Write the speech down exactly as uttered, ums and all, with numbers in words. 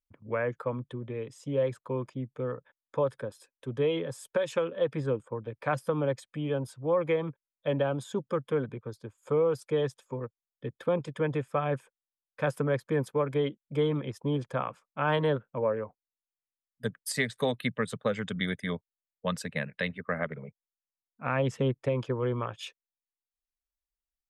Welcome to the C X Goalkeeper podcast. Today, a special episode for the customer experience wargame, and I'm super thrilled because the first guest for the twenty twenty-five customer experience wargame game is Neil Taff. Hi, Neil. How are you? The C X Goalkeeper, it's a pleasure to be with you once again. Thank you for having me. I say thank you very much.